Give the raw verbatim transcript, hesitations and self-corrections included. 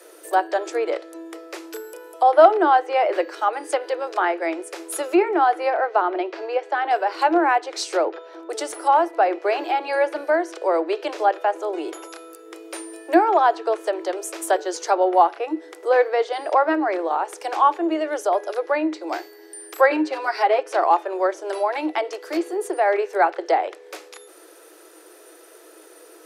left untreated. Although nausea is a common symptom of migraines, severe nausea or vomiting can be a sign of a hemorrhagic stroke, which is caused by a brain aneurysm burst or a weakened blood vessel leak. Neurological symptoms such as trouble walking, blurred vision, or memory loss can often be the result of a brain tumor. Brain tumor headaches are often worse in the morning and decrease in severity throughout the day.